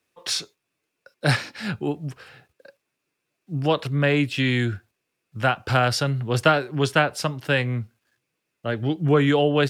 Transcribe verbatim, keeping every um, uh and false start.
what made you that person? Was that was that something like w- were you always